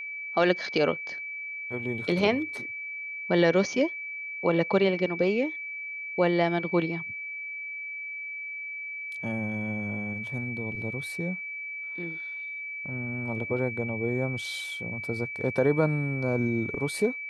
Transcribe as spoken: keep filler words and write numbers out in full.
هقولك اختيارات: قولي لي اختيارات. الهند ولا روسيا ولا كوريا الجنوبية ولا منغوليا؟ آه الهند ولا روسيا؟ مم. مم، ولا كوريا الجنوبية، مش متذكر، آه، تقريبا ال- روسيا.